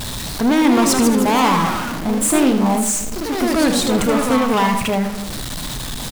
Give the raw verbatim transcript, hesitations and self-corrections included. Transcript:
The man must be mad, and saying this, he burst into a fit of laughter.